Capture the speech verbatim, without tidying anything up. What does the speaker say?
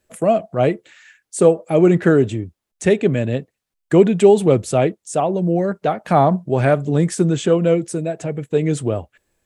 front, right? So I would encourage you, take a minute, go to Joel's website, sal lamore dot com. We'll have the links in the show notes and that type of thing as well.